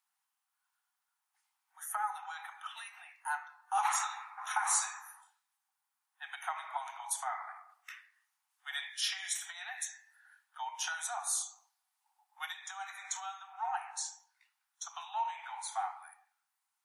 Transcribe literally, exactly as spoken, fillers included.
We found that we're completely and utterly passive in becoming part of God's family. We didn't choose to be in it. God chose us. We didn't do anything to earn the right to belong in God's family.